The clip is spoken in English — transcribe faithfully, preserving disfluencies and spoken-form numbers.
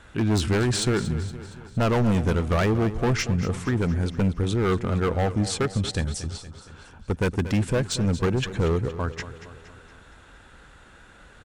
It is very certain, not only that a valuable portion of freedom has been preserved under all these circumstances, but that the defects in the British Code are